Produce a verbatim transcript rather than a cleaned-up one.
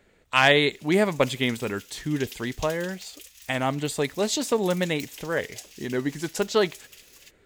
I we have a bunch of games that are two to three players, and I'm just like, let's just eliminate three, you know, because it's such like